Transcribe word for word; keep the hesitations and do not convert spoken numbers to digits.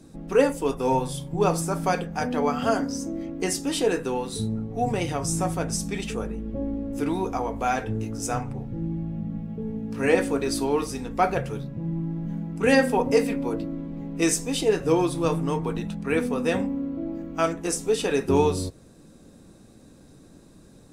Pray for those who have suffered at our hands, especially those who may have suffered spiritually through our bad example. Pray for the souls in purgatory. Pray for everybody, especially those who have nobody to pray for them, and especially those